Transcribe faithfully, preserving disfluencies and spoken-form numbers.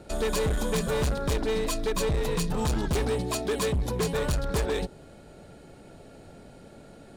bébé, bébé, bébé, bébé, bébé, bébé, bébé, bébé.